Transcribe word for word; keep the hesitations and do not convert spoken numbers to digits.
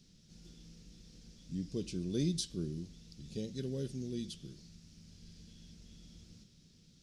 you put your lead screw, you can't get away from the lead screw.